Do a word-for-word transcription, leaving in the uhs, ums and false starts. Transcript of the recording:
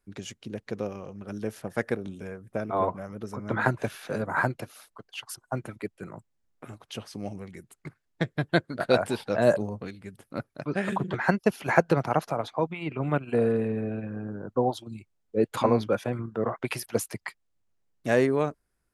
كشكيلك كده مغلفها، فاكر البتاع اللي كنا اه بنعمله كنت زمان ده؟ محنتف محنتف كنت شخص محنتف جدا. اه انا كنت شخص مهمل جدا. لا كنت شخص آه، مهمل جدا. كنت محنتف لحد ما اتعرفت على اصحابي اللي هم اللي بوظوني. بقيت خلاص امم. بقى فاهم، بروح بكيس بلاستيك. ايوه.